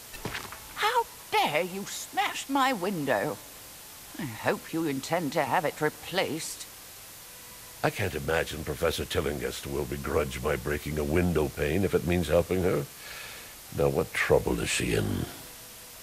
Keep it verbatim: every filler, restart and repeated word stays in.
How dare you smash my window? I hope you intend to have it replaced. I can't imagine Professor Tillinghast will begrudge my breaking a window pane if it means helping her. Now, what trouble is she in?